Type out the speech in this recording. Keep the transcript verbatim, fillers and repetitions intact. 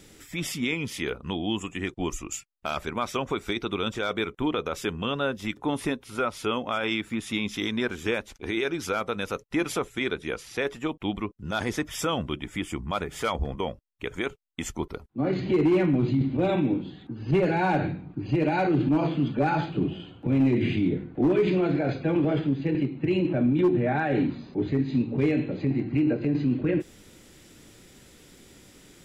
eficiência no uso de recursos. A afirmação foi feita durante a abertura da Semana de Conscientização à Eficiência Energética, realizada nesta terça-feira, dia sete de outubro, na recepção do edifício Marechal Rondon. Quer ver? Escuta. Nós queremos e vamos zerar, zerar os nossos gastos com energia. Hoje nós gastamos, acho que uns cento e trinta mil reais, ou cento e cinquenta, cento e trinta, cento e cinquenta